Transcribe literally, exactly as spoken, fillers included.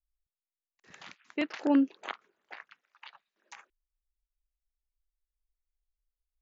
Питкун.